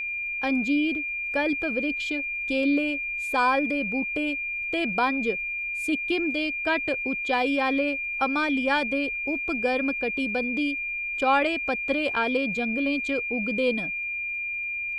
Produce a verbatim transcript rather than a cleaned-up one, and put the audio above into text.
अंजीर, कल्पवृक्ष, केले, साल दे बूह्टे ते बंझ, सिक्किम दे घट्ट उच्चाई आह्‌ले हमालिया दे उपगर्मकटिबंधी चौड़े पत्तरे आह्‌ले जंगलें च उगदे न।